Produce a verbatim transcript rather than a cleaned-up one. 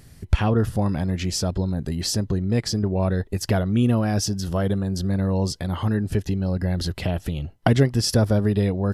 powder form energy supplement that you simply mix into water. It's got amino acids, vitamins, minerals, and one hundred fifty milligrams of caffeine. I drink this stuff every day at work